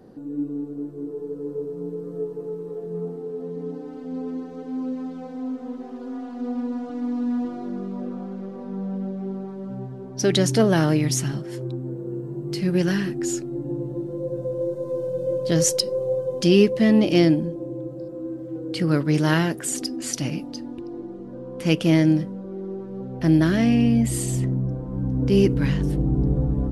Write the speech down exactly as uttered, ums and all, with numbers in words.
So just allow yourself to relax. Just deepen in to a relaxed state. Take in a nice deep breath